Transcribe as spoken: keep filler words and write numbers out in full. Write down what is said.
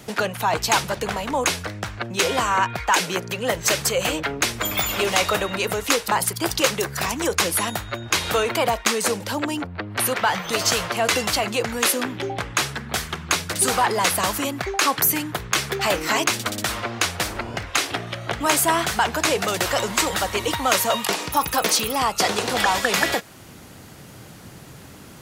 Không cần phải chạm vào từng máy một, nghĩa là tạm biệt những lần chậm trễ. Điều này còn đồng nghĩa với việc bạn sẽ tiết kiệm được khá nhiều thời gian. Với cài đặt người dùng thông minh, giúp bạn tùy chỉnh theo từng trải nghiệm người dùng. Dù bạn là giáo viên, học sinh hay khách. Ngoài ra, bạn có thể mở được các ứng dụng và tiện ích mở rộng, hoặc thậm chí là chặn những thông báo gây mất tập